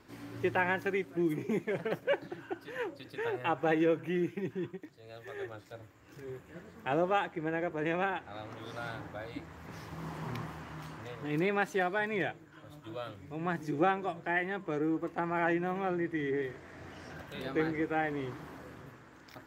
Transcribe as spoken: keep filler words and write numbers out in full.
Cuci tangan seribu ini. Cuci tangan. Abah Yogi. Jangan pakai masker. Halo Pak, gimana kabarnya Pak? Alhamdulillah baik. Ini, nah, ini Mas siapa ini ya? Mas Juang. Oh, Mas Juang kok kayaknya baru pertama kali nongol nih di tim ya, kita ini.